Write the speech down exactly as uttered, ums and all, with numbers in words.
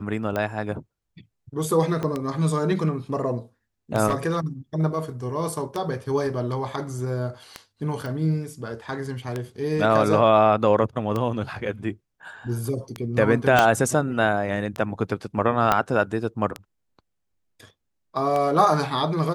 تمرين ولا اي حاجه؟ بص، هو احنا كنا واحنا صغيرين كنا بنتمرن. بس اه. بعد كده لما دخلنا بقى في الدراسة وبتاع بقت هواية بقى، اللي هو حجز اثنين وخميس، بقت حجز مش عارف ايه اه، اللي كذا. هو دورات رمضان والحاجات دي. بالظبط كده، اللي طب هو انت انت مش اساسا آه، يعني انت لما كنت بتتمرن قعدت قد ايه تتمرن؟ آه لا، احنا قعدنا